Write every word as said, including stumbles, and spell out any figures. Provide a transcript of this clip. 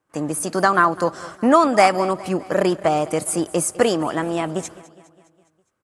investito da un'auto non devono più ripetersi. Esprimo la mia